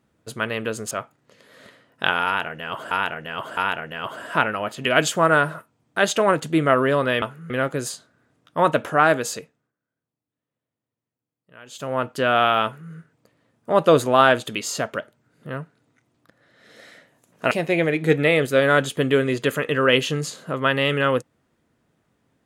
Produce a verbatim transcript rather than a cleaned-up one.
My name doesn't so. Uh, I don't know. I don't know. I don't know. I don't know what to do. I just want to, I just don't want it to be my real name, you know, because I want the privacy. You know, I just don't want, uh, I want those lives to be separate, you know. I can't think of any good names, though. You know, I've just been doing these different iterations of my name, you know, with